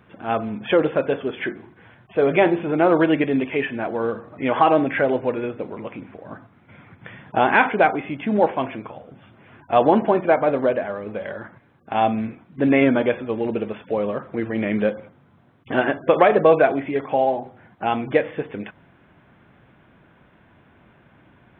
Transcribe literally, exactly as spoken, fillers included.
um, showed us that this was true. So again, this is another really good indication that we're you know, hot on the trail of what it is that we're looking for. Uh, after that, we see two more function calls. Uh, one pointed out by the red arrow there. Um, the name, I guess, is a little bit of a spoiler. We've renamed it. Uh, but right above that, we see a call, um, get system.